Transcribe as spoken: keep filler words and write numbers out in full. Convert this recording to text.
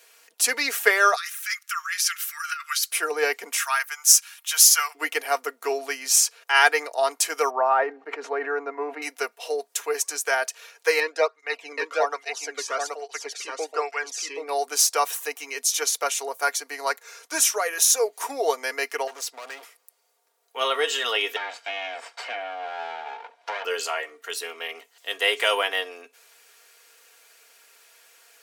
To be fair, I think the reason for that was purely a contrivance, just so we can have the goalies adding onto the ride, because later in the movie, the whole twist is that they end up making the end carnival making successful, the because successful, people go in seeing all this stuff thinking it's just special effects and being like, this ride is so cool, and they make it all this money. Well, originally, the brothers, I'm presuming, and they go in and